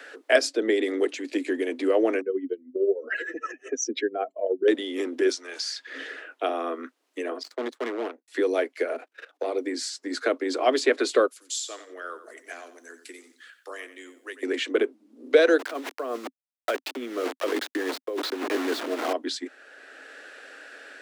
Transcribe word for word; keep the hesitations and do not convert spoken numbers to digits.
estimating what you think you're going to do. I want to know even more since you're not already in business. Um, you know, it's twenty twenty-one. I feel like uh, a lot of these these companies obviously have to start from somewhere right now when they're getting brand new regulation, but it better come from a team of, of experienced folks in, in this one, obviously.